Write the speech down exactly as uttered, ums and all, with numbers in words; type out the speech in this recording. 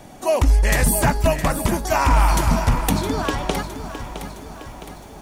Essa tropa do Cuca.